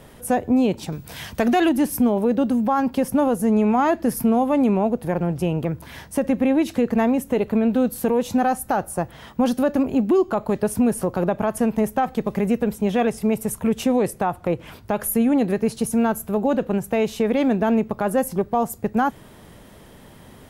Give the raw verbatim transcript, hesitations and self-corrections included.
нечем. Тогда люди снова идут в банки, снова занимают и снова не могут вернуть деньги. С этой привычкой экономисты рекомендуют срочно расстаться. Может, в этом и был какой-то смысл, когда процентные ставки по кредитам снижались вместе с ключевой ставкой. Так, с июня две тысячи семнадцатого года по настоящее время данный показатель упал с пятнадцати